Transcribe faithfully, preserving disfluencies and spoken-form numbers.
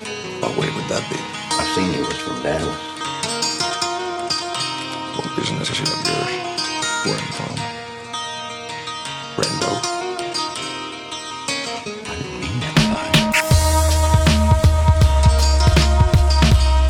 What way would that be? I seen he was from Dallas. What business is it of yours? Where I'm from? Rainbow. I didn't mean that.